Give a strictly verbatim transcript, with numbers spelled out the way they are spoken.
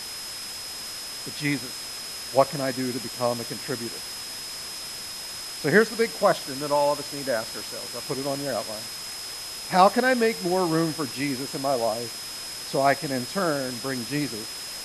But Jesus, what can I do to become a contributor? So here's the big question that all of us need to ask ourselves. I'll put it on your outline. How can I make more room for Jesus in my life so I can in turn bring Jesus